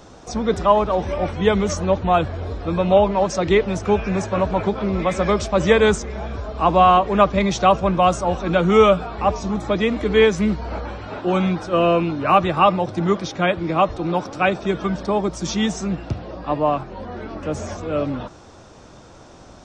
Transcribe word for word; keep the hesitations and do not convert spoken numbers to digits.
Zugetraut, auch, auch wir müssen nochmal, wenn wir morgen aufs Ergebnis gucken, müssen wir nochmal gucken, was da wirklich passiert ist. Aber unabhängig davon war es auch in der Höhe absolut verdient gewesen. Und ähm, ja, wir haben auch die Möglichkeiten gehabt, um noch drei, vier, fünf Tore zu schießen. Aber das... Ähm